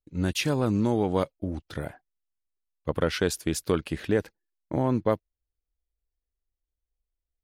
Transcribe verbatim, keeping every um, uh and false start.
начало нового утра. По прошествии стольких лет он по